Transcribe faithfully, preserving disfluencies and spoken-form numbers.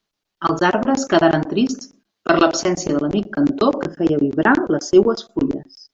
Els arbres quedaren trists per l'absència de l'amic cantor que feia vibrar les seues fulles.